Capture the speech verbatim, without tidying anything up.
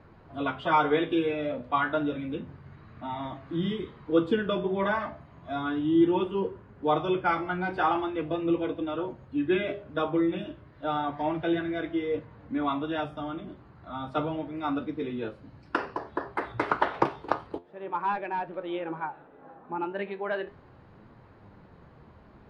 లక్ష ఆరు వేలకి పాడడం జరిగింది. ఈ వచ్చిన డబ్బు కూడా ఈరోజు వరదల కారణంగా చాలామంది ఇబ్బందులు పడుతున్నారు. ఇవే డబ్బుల్ని పవన్ కళ్యాణ్ గారికి మేము అందజేస్తామని సభాముఖంగా అందరికీ తెలియజేస్తాం. శ్రీ మహాగణాధిపతయే నమః. మనందరికీ కూడా